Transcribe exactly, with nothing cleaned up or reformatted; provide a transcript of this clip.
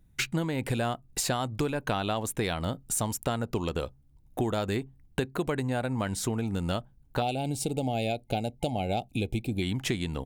ഉഷ്ണമേഖലാ ശാദ്വല കാലാവസ്ഥയാണ് സംസ്ഥാനത്തുള്ളത്. കൂടാതെ തെക്കുപടിഞ്ഞാറൻ മൺസൂണിൽ നിന്ന് കാലാനുസൃതമായ കനത്ത മഴ ലഭിക്കുകയും ചെയ്യുന്നു.